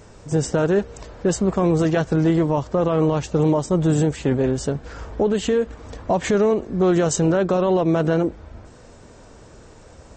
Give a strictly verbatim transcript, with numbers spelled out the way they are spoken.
cinsləri Respublikamıza gətirildiyi vaxtda rayonlaşdırılmasına düzgün fikir verilsin. Odur ki, Abşeron bölgəsində Qaralab mədəni